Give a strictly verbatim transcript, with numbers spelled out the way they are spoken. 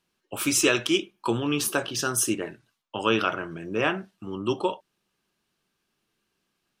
Ofizialki komunistak izan ziren, hogeigarren mendean munduko